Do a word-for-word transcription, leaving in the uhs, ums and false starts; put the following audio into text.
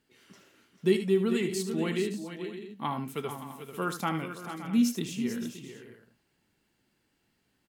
They they really they exploited, really exploited um, for the, um, for the first time, at, first time at least this year. This year.